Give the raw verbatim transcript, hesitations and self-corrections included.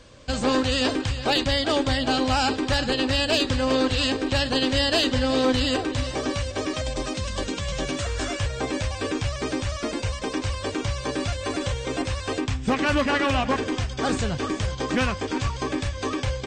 زوري باي بينه وبين الله دردني بيني بلوري دردني بيني بلوري فقط بك يا قولا بك ارسله قلت